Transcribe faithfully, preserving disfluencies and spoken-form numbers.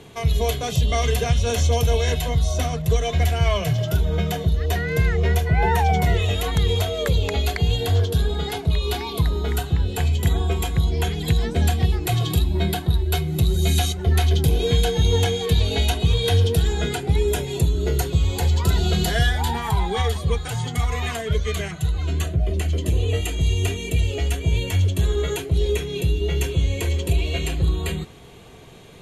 For Tashimauri dancers all the way from South Guadalcanal. And now, where's for Tashimauri now? Look at that.